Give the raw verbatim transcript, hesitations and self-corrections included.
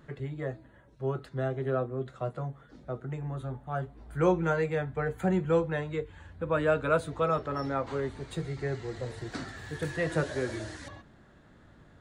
ठीक है बहुत। मैं आके जब आप लोग दिखाता हूँ अपने के मौसम। आज व्लॉग बनाने के हम बड़े फनी व्लॉग बनाएंगे। तो भाई यार गला सूखा ना होता ना, मैं आपको एक अच्छे तरीके से बोलता हूँ। तो चलते हैं छत पे भी।